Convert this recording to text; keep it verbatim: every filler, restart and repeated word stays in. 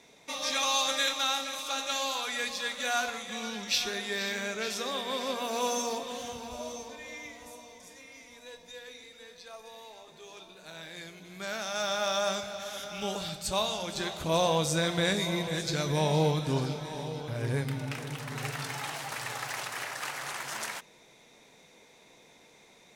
جان من فدای جگر گوشه رضا، زیر دین جواد الائمه، محتاج کاظمین جواد الائمه.